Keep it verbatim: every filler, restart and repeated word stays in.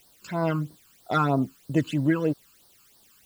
time um, that you really